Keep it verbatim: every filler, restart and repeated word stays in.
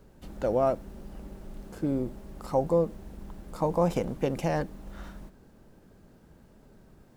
แต่ว่าคือเขาก็เขาก็เห็นเป็นแค่